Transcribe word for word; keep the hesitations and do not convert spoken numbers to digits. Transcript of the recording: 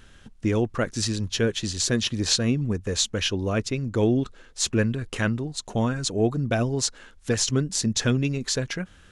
The old practices in church is essentially the same, with their special lighting, gold, splendor, candles, choirs, organ, bells, vestments, intoning, et cetera.